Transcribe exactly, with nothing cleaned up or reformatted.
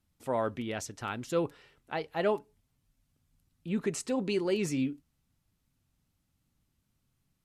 for our B S at times. So I, I don't, you could still be lazy